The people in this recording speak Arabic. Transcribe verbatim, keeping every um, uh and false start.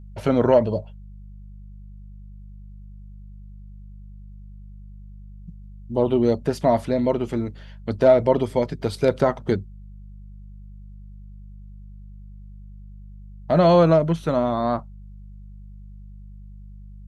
افلام الرعب بقى. برضه بيبقى بتسمع افلام برضه في ال... بتاع برضه في وقت التسليه بتاعك كده. انا اه لا بص انا